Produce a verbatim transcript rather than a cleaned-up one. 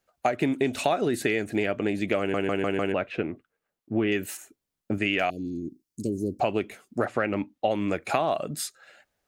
I can entirely see Anthony Albanese going in an election with the um, the Republic referendum on the cards.